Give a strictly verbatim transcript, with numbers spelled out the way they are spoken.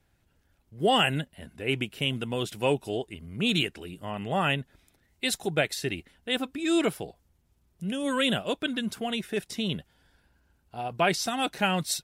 One, and they became the most vocal immediately online, is Quebec City. They have a beautiful new arena, opened in twenty fifteen. Uh, by some accounts,